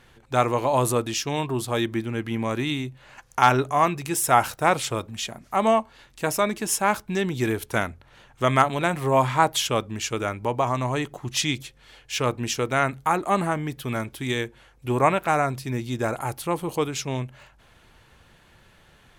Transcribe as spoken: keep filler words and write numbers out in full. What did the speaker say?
در واقع آزادیشون، روزهای بدون بیماری الان دیگه سخت‌تر شاد میشن. اما کسانی که سخت نمیگرفتن و معمولا راحت شاد میشدن، با بهانه‌های کوچیک شاد میشدن، الان هم میتونن توی دوران قرنطینگی در اطراف خودشون